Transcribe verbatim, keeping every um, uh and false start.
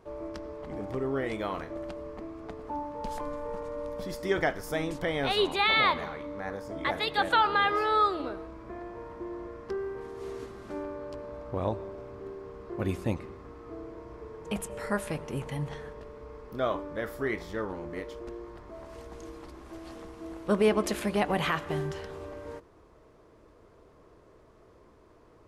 You can put a ring on it. She still got the same pants hey, on. Dad! Come on now, Madison. You I think I found my room. Well, what do you think? It's perfect, Ethan. No, that fridge is your room, bitch. We'll be able to forget what happened.